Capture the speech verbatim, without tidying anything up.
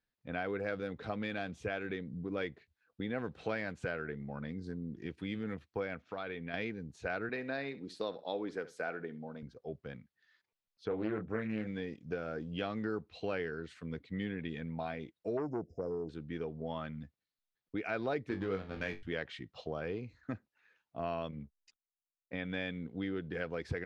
and I would have them come in on Saturday. Like, we never play on Saturday mornings. And if we even if we play on Friday night and Saturday night, we still have always have Saturday mornings open. So we would bring in the, the younger players from the community, and my older players would be the one. We I like to do it on the nights we actually play. um, and then we would have like second